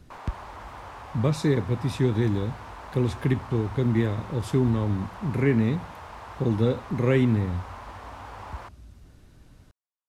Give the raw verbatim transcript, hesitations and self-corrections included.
Va ser a petició d'ella que l'escriptor canvià el seu nom René pel de Reine.